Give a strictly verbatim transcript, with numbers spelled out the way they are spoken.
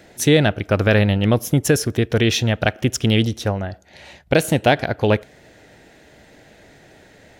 Napríklad verejné nemocnice sú tieto riešenia prakticky neviditeľné. Presne tak, ako lek-